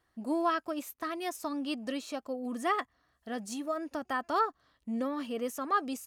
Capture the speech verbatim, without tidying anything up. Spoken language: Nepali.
गोवाको स्थानीय सङ्गीत दृश्यको ऊर्जा र जीवन्तता त नहेरेसम्म विस्मय